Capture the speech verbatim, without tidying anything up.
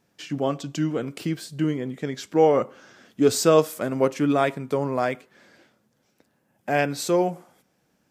you want to do and keeps doing, and you can explore yourself and what you like and don't like. And so